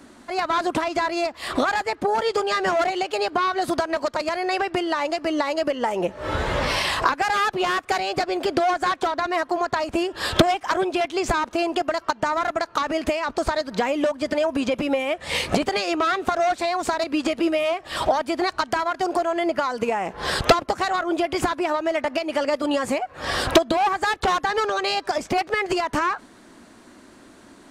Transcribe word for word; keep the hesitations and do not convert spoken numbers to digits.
आवाज उठाई जा रही है, गलत है पूरी दुनिया में हो रही है, लेकिन ये बावले सुधरने को तैयार है। नहीं भाई बिल लाएंगे बिल लाएंगे बिल लाएंगे। अगर आप याद करें जब इनकी दो हज़ार चौदह में हुकूमत आई थी तो एक अरुण जेटली साहब थे, इनके बड़े कद्दावर और बड़े काबिल थे। अब तो सारे जाहिल लोग जितने वो बीजेपी में हैं, जितने ईमान फरोश हैं वो सारे बीजेपी में हैं, और जितने कद्दावर थे उनको उन्होंने निकाल दिया है। तो अब तो खैर अरुण जेटली साहब भी हवा में लटक गए, निकल गए दुनिया से। तो दो हज़ार चौदह में उन्होंने एक स्टेटमेंट दिया था